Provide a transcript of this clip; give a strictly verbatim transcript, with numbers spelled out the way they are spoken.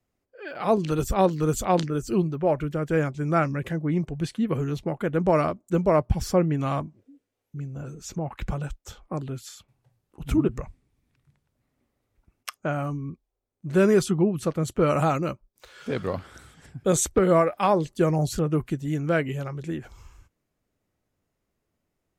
alldeles, alldeles, alldeles underbart, utan att jag egentligen närmare kan gå in på och beskriva hur den smakar. Den bara, den bara passar mina, min smakpalett alldeles otroligt bra. Um, den är så god så att den spöar här nu. Det är bra. Den spöar allt jag någonsin har druckit i inväg i hela mitt liv.